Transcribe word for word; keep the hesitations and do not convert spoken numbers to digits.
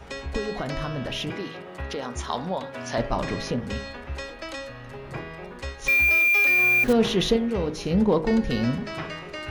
归还他们的失地，这样曹沫才保住性命。各氏深入秦国宫廷，